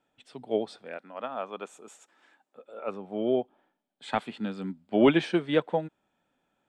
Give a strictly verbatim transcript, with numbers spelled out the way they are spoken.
nicht zu groß werden, oder? Also das ist, äh, also wo schaffe ich eine symbolische Wirkung